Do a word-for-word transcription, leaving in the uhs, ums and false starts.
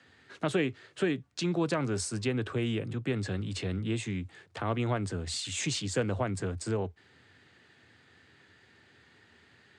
那所以，所以经过这样子时间的推演，就变成以前也许糖尿病患者洗去洗肾的患者只有